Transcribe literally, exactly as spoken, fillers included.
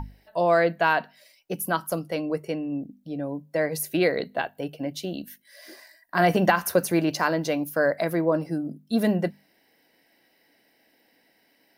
or that it's not something within, you know, their sphere that they can achieve. And I think that's what's really challenging for everyone who, even the